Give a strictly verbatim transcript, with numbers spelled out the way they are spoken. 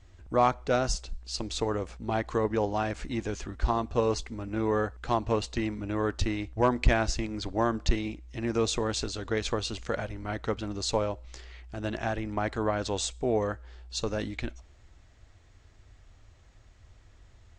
rock dust, some sort of microbial life either through compost, manure, compost tea, manure tea, worm castings, worm tea. Any of those sources are great sources for adding microbes into the soil, and then adding mycorrhizal spore so that you can